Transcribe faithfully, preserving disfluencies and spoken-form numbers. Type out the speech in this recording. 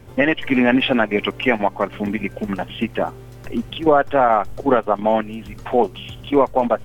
Yani tukilinganisha na aliyotokea mwaka elfu mbili kumi na sita, ikiwa hata kura za maoni hizi polls, ikiwa kwamba